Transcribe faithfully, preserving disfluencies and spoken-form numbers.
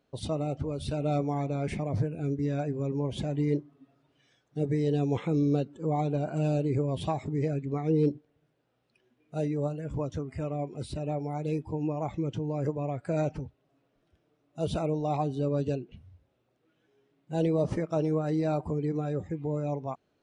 والصلاة والسلام على أشرف الأنبياء والمرسلين نبينا محمد وعلى آله وصحبه أجمعين. أيها الإخوة الكرام، السلام عليكم ورحمة الله وبركاته. أسأل الله عز وجل أن يوفقني وإياكم لما يحب ويرضى.